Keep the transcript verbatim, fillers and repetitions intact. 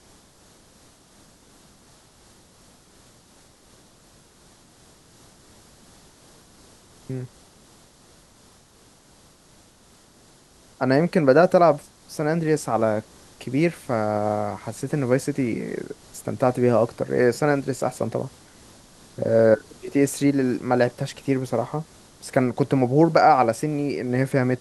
مم. انا يمكن بدات العب سان اندرياس على كبير، فحسيت ان فايس سيتي استمتعت بيها اكتر. إيه، سان اندرياس احسن طبعا. آه، جي تي اس ثري لل- ما لعبتهاش كتير بصراحه، بس كان كنت مبهور بقى على سني ان هي فيها